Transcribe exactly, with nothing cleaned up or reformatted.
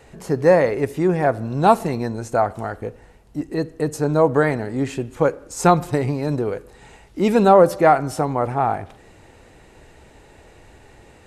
Today, if you have nothing in the stock market, it, it's a no-brainer. You should put something into it, even though it's gotten somewhat high.